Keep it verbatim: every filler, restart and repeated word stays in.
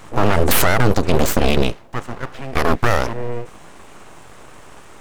memang besar untuk industri ini.